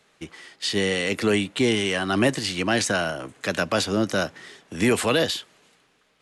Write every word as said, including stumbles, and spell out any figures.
σε εκλογική αναμέτρηση και μάλιστα κατά πάσα πιθανότητα δύο φορές.